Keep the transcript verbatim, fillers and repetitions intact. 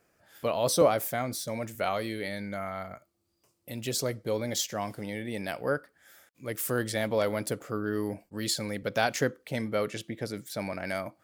But also I found so much value in, uh, in just like building a strong community and network. Like, for example, I went to Peru recently, but that trip came about just because of someone I know.